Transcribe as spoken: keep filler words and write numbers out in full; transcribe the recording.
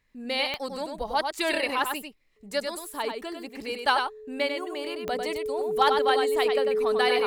ਮੈਂ ਉਦੋਂ ਬਹੁਤ ਚਿੜ ਰਿਹਾ ਸੀ ਜਦੋਂ ਸਾਈਕਲ ਵਿਕਰੇਤਾ ਮੈਨੂੰ ਮੇਰੇ ਬਜਟ ਤੋਂ ਵੱਧ ਵਾਲੀ ਸਾਈਕਲ ਦਿਖਾਉਂਦਾ ਰਿਹਾ।